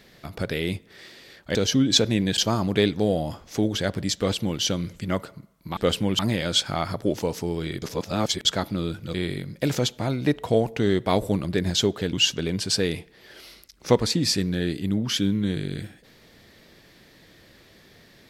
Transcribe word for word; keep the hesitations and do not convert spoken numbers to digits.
et par dage. Og jeg tager os ud i sådan en svarmodel, hvor fokus er på de spørgsmål, som vi nok spørgsmål, mange af os har, har brug for at få, for at skabe noget. noget. Allerførst bare lidt kort baggrund om den her såkaldte Valenza-sag. For præcis en, en uge siden